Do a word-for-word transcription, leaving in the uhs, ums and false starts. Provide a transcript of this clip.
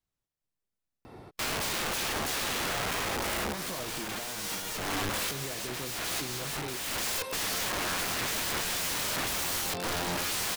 ก็พอกินบ้างส่วนใหญ่เป็นคนกินน้ำพริก